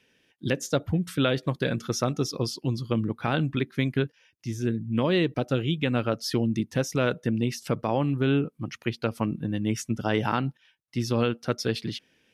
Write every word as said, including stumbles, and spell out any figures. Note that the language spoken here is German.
Letzter Punkt vielleicht noch, der interessant ist aus unserem lokalen Blickwinkel. Diese neue Batteriegeneration, die Tesla demnächst verbauen will, man spricht davon in den nächsten drei Jahren, die soll tatsächlich